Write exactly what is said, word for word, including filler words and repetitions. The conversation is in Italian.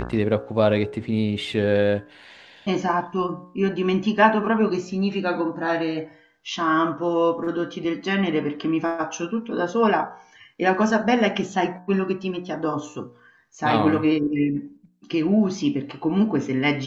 ti devi preoccupare che ti finisce. Esatto, io ho dimenticato proprio che significa comprare shampoo, prodotti del genere perché mi faccio tutto da sola e la cosa bella è che sai quello che ti metti addosso, sai quello No, che, che usi, perché comunque se leggi